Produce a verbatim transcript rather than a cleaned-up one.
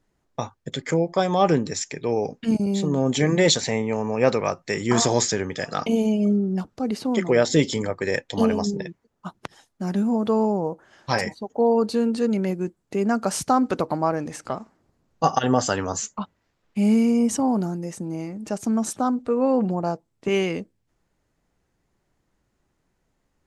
あ、えっと、教会もあるんですけど、えー、その巡礼者専用の宿があって、ユースあ、ホステルみたいな、えー、やっぱりそう結構なんです。安い金額で泊えまれますね。ー、あ、なるほど。じゃあはい。そこを順々に巡って、なんかスタンプとかもあるんですか？あ、あります、あります。あ、ええ、そうなんですね。じゃあそのスタンプをもらって、